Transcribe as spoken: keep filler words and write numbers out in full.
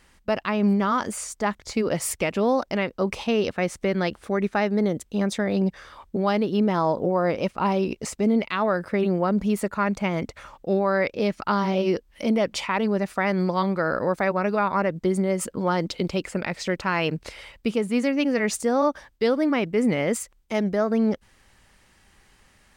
but I'm not stuck to a schedule, and I'm okay if I spend like forty-five minutes answering one email, or if I spend an hour creating one piece of content, or if I end up chatting with a friend longer, or if I want to go out on a business lunch and take some extra time, because these are things that are still building my business and building